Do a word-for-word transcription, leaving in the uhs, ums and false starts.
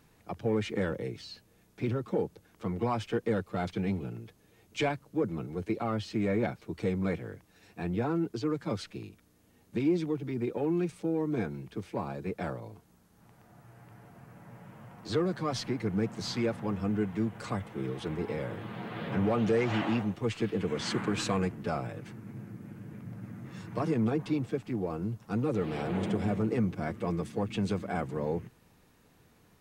a Polish air ace. Peter Cope from Gloucester Aircraft in England. Jack Woodman with the R C A F, who came later. And Jan Zurakowski. These were to be the only four men to fly the Arrow. Zurakowski could make the C F one hundred do cartwheels in the air, and one day he even pushed it into a supersonic dive. But in nineteen fifty-one, another man was to have an impact on the fortunes of Avro.